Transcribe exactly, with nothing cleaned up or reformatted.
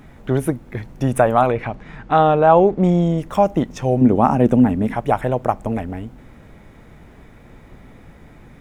รู้สึกดีใจมากเลยครับแล้วมีข้อติชมหรือว่าอะไรตรงไหนไหมครับอยากให้เราปรับตรงไหนไหม